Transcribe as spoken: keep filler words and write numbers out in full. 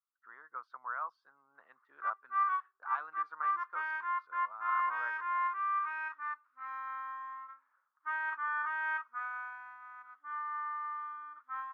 career, go somewhere else and, and tee it up. And the Islanders are my East Coast team, so uh, I'm all right with that.